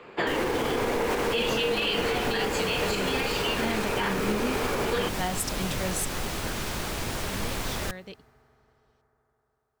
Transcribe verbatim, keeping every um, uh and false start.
Best interest. Make sure that